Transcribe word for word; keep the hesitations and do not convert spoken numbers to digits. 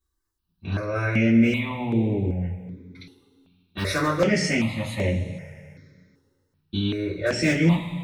Ela é meio... Ela chama Adolescente a série. E assim, é de um